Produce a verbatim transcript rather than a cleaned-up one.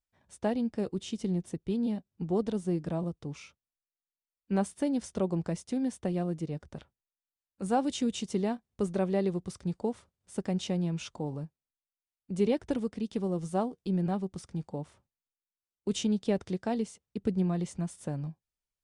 Старенькая учительница пения бодро заиграла тушь. На сцене в строгом костюме стояла директор. Завучи и учителя поздравляли выпускников с окончанием школы. Директор выкрикивала в зал имена выпускников. Ученики откликались и поднимались на сцену.